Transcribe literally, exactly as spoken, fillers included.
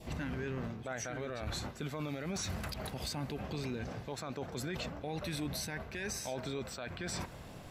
ikki tane berib beramiz. Bankdan berib beramiz. Telefon nomerimiz to'qson to'qqizlik to'qson to'qqizlik olti yuz o'ttiz sakkiz olti yuz o'ttiz sakkiz